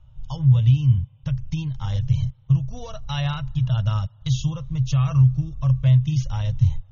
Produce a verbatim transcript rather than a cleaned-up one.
अव्वलीन तक तीन आयतें हैं। रुकू और आयात की तादाद इस सूरत में चार रुकू और पैंतीस आयतें हैं।